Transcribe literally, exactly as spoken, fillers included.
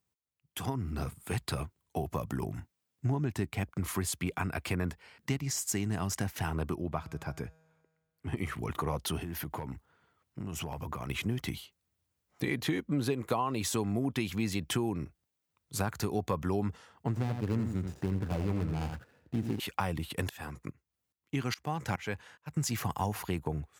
»Donnerwetter, Opa Bloom«, murmelte Captain Frisbee anerkennend, der die Szene aus der Ferne beobachtet hatte. »Ich wollte gerade zur Hilfe kommen. Das war aber gar nicht nötig.« »Die Typen sind gar nicht so mutig, wie sie tun«, sagte Opa Bloom und sah grinsend den drei Jungen nach, die sich eilig entfernten. Ihre Sporttasche hatten sie vor Aufregung